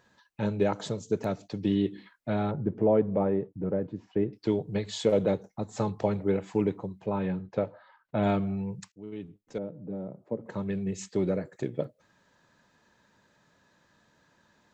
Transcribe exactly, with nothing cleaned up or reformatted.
and the actions that have to be uh, deployed by the registry to make sure that at some point we are fully compliant uh, um, with uh, the forthcoming NIS two directive.